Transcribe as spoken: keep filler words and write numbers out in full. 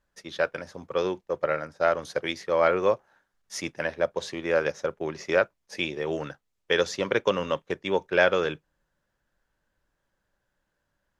si ya tenés un producto para lanzar, un servicio o algo, si tenés la posibilidad de hacer publicidad, sí, de una. Pero siempre con un objetivo claro del